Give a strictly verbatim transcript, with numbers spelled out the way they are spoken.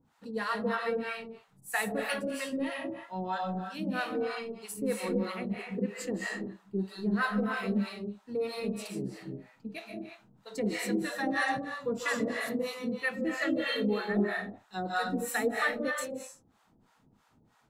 याद हमें साइफर में और ये हमें इसे बोलते हैं डिक्रिप्शन, क्योंकि यहाँ पे हमें प्लेन टेक्स्ट मिलती है। ठीक है, तो चलिए सबसे पहला क्वेश्चन है इसमें इंटरप्रिटेशन के लिए बोल रहे हैं कि साइफर टेक्स्ट